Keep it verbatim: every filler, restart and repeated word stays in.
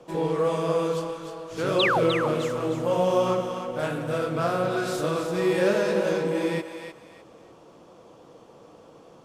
For us, shelter us from harm and the malice of the enemy.